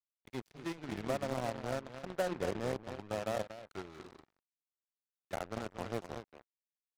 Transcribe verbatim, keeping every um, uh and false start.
이게 진짜 일만 하면 한 달 내내 더군다나 그 야근을 더 해서